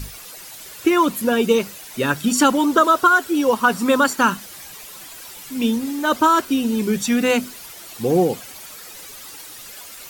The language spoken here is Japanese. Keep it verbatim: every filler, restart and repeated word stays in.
手をつないで焼きシャボン玉パーティーを始めました。みんなパーティーに夢中で、もう